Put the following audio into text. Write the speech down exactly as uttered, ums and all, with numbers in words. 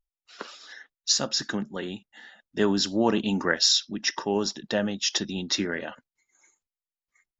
Subsequently, there was water ingress which caused damage to the interior.